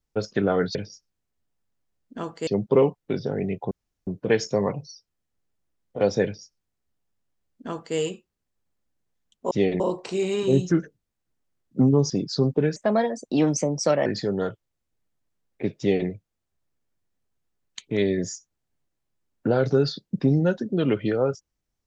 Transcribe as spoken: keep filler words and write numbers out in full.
Pues que la versión Ok. Pro, pues ya viene con tres cámaras traseras. Ok. O- Tiene, ok. de hecho, no sé, son tres cámaras y un sensor adicional que tiene, que es, la verdad, es- tiene una tecnología